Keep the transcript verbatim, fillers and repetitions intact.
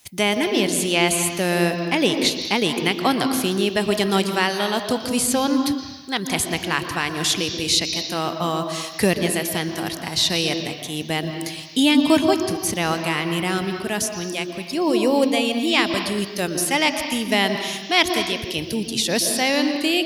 De nem érzi ezt elég, elégnek annak fényében, hogy a nagyvállalatok viszont nem tesznek látványos lépéseket a, a környezet fenntartása érdekében. Ilyenkor hogy tudsz reagálni rá, amikor azt mondják, hogy jó, jó, de én hiába gyűjtöm szelektíven, mert egyébként úgyis összeöntik,